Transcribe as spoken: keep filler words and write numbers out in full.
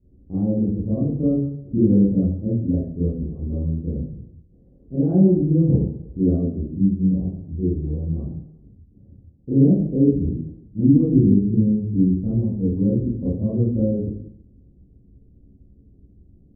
I am a photographer, curator, and lecturer for Cologne, Germany, and I will be your host throughout the season of Visual Mind. In the next eight weeks, we will be listening to some of the greatest photographers